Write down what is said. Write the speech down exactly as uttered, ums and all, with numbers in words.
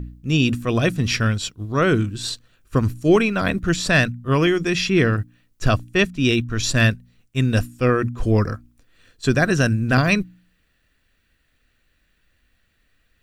need for life insurance rose from forty-nine percent earlier this year to fifty-eight percent in the third quarter. So that is a nine